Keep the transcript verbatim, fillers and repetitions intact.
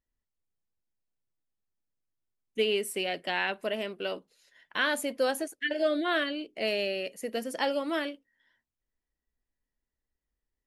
Sí, sí, acá, por ejemplo, ah, si tú haces algo mal, eh, si tú haces algo mal,